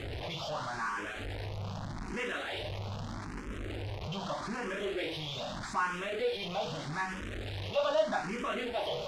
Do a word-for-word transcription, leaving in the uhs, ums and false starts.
มีคนมานานแล้วเล่นอะไรอยู่กับเพื่อนไม่บนเวทีเนี่ยฟังไม่ได้ยินไม่เห็นไหมแล้วมาเล่นแบบนี้ตอนที่ประสบ